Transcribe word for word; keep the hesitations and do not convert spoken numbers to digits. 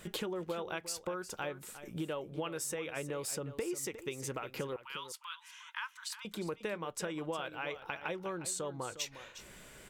Killer Whale expert. I've, you know, want to say I know some basic things about killer whales, but after speaking with them, I'll tell you what, I, I, I learned so much.